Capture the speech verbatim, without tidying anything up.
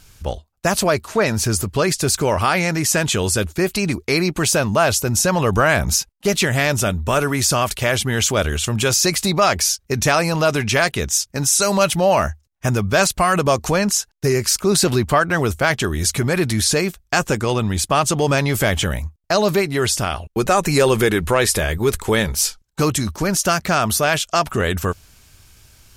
That's why Quince is the place to score high-end essentials at fifty to eighty percent less than similar brands. Get your hands on buttery soft cashmere sweaters from just sixty bucks, Italian leather jackets, and so much more. And the best part about Quince, they exclusively partner with factories committed to safe, ethical, and responsible manufacturing. Elevate your style without the elevated price tag with Quince. Go to quince dot com slash upgrade for